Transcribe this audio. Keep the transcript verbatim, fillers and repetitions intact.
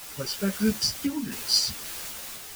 prospective students.